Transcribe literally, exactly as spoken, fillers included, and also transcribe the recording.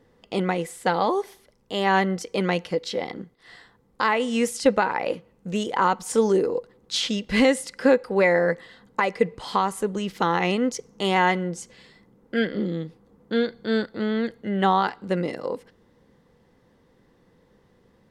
in myself and in my kitchen. I used to buy the absolute cheapest cookware I could possibly find, and mm-mm, mm-mm-mm, not the move.